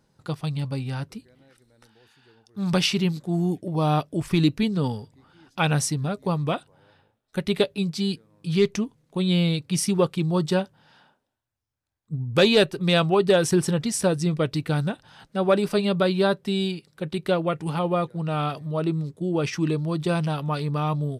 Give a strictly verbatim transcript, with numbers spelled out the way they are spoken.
akafanya baiati. Mbashiri mkuu wa Ufilipino anasema kwamba katika nchi yetu kwenye kisiwa kimoja bayat mia moja thelathini na tisa zimepatikana na walifanya bayati. Katika watu hawa kuna mwalimu mkuu wa shule moja na maimamu